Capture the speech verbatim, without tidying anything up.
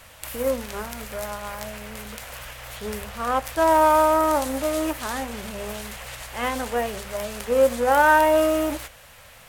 to my bride. She hopped on behind him, and away they did ride.